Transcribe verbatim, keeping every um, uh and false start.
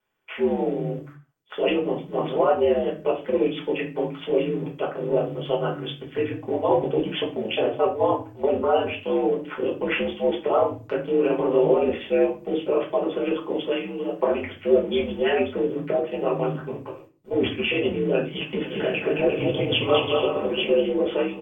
свое название, построить хочет под свою так называемую национальную специфику, но в итоге все получается одно. Мы знаем, что вот большинство стран, которые образовались после распада Советского Союза, правительства не меняются в результате нормальных выборов. Ну, исключение не знаю, естественно, конечно, Евросоюз.